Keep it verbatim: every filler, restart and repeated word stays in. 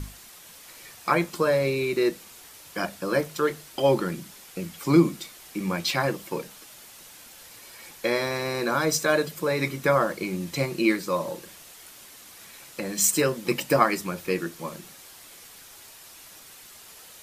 I played it, uh, electric organ and flute in my childhood. And I started to play the guitar in ten years old. And still the guitar is my favorite one.